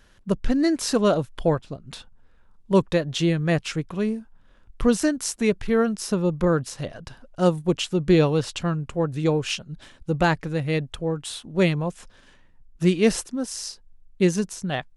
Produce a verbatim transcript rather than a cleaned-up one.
The peninsula of Portland, looked at geometrically, presents the appearance of a bird's head, of which the bill is turned toward the ocean, the back of the head towards Weymouth. The isthmus is its neck.